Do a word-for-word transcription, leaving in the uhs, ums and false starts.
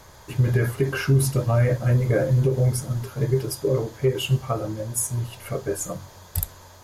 Ich mit der Flickschusterei einiger Änderungsanträge des Europäischen Parlaments nicht verbessern.